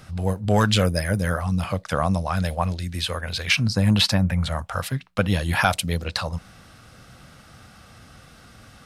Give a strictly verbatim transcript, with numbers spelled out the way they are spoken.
Boards are there. They're on the hook. They're on the line. They want to lead these organizations. They understand things aren't perfect. But yeah, you have to be able to tell them.